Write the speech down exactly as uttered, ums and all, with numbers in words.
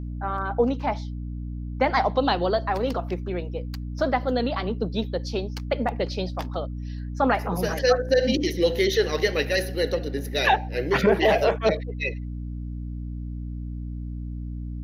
uh, only cash. Then I open my wallet, I only got fifty ringgit. So definitely I need to give the change, take back the change from her. So I'm like, oh so, my send, God. Send me his location. I'll get my guys to go and talk to this guy and make sure he has a